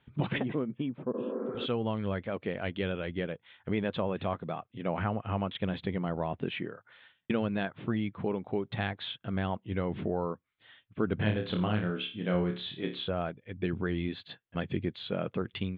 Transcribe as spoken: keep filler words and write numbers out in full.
by you and me for, for so long. They're like, okay, I get it, I get it. I mean, that's all they talk about. You know, how how much can I stick in my Roth this year? You know, and that free quote unquote tax amount, you know, for for dependents and minors, you know, it's it's uh, they raised, I think it's uh, thirteen